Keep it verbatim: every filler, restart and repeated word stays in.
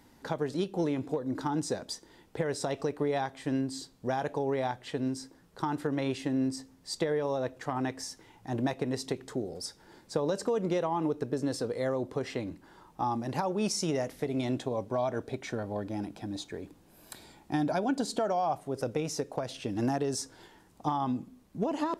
covers equally important concepts: pericyclic reactions, radical reactions, conformations, stereoelectronics, and mechanistic tools. So let's go ahead and get on with the business of arrow pushing um, and how we see that fitting into a broader picture of organic chemistry. And I want to start off with a basic question, and that is, um, what happens